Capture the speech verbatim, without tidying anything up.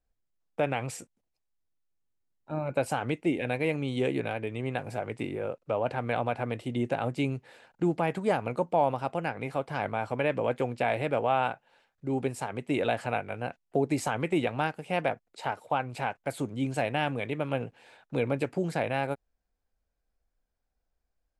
แต่หนังสเออแต่สามมิติอันนั้นก็ยังมีเยอะอยู่นะเดี๋ยวนี้มีหนังสามมิติเยอะแบบว่าทำเป็นเอามาทำเป็นทีดีแต่เอาจริงดูไปทุกอย่างมันก็ปลอมอะครับเพราะหนังที่เขาถ่ายมาเขาไม่ได้แบบว่าจงใจให้แบบว่าดูเป็นสามมิติอะไรขนาดนั้นอะปกติสามมิติอย่างมากก็แค่แบบฉากควันฉากกระสุนยิงใส่หน้าเหมือนที่มันมันเหมือนมันจะพุ่งใส่หน้าก็